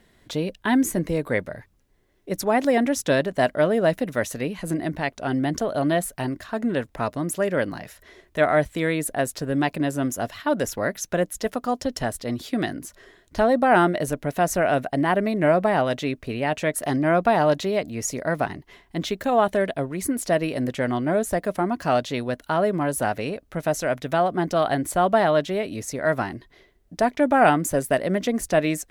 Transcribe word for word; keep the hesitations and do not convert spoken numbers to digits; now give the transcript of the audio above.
I'm Cynthia Graber. It's widely understood that early life adversity has an impact on mental illness and cognitive problems later in life. There are theories as to the mechanisms of how this works, but it's difficult to test in humans. Tali Baram is a professor of anatomy, neurobiology, pediatrics, and neurobiology at U C Irvine, and she co-authored a recent study in the journal Neuropsychopharmacology with Ali Marzavi, professor of developmental and cell biology at U C Irvine. Doctor Baram says that imaging studies